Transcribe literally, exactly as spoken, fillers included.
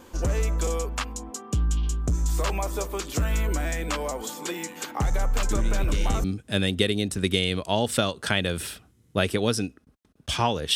Wake up, sold myself a dream, I ain't know I was asleep. I got pent up in the game, and then getting into the game all felt kind of like it wasn't polished.